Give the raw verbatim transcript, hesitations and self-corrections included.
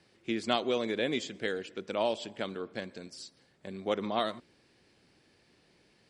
He is not willing that any should perish, but that all should come to repentance. And what am I?